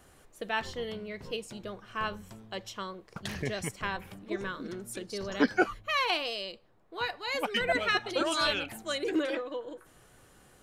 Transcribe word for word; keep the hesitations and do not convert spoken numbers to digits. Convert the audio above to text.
Sebastian, in your case, you don't have a chunk. You just have your mountains, so do whatever. Hey! What, why is murder happening while I'm explaining the rules?